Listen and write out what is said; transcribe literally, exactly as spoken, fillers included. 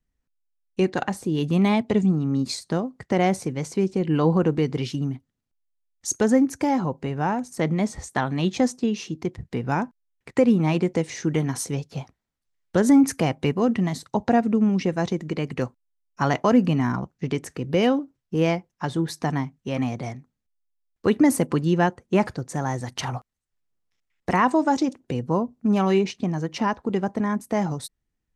Je to asi jediné první místo, které si ve světě dlouhodobě držíme. Z plzeňského piva se dnes stal nejčastější typ piva, který najdete všude na světě. Plzeňské pivo dnes opravdu může vařit kdekdo, ale originál vždycky byl, je a zůstane jen jeden. Pojďme se podívat, jak to celé začalo. Právo vařit pivo mělo ještě na začátku devatenáctého století